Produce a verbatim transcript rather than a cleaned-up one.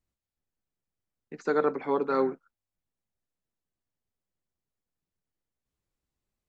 نفسي اجرب الحوار ده قوي.